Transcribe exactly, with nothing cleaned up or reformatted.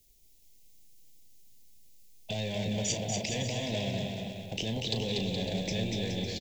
ايوه، أيوة، بس هتلاقي ده على، هتلاقي محتوى ال- هتلاقي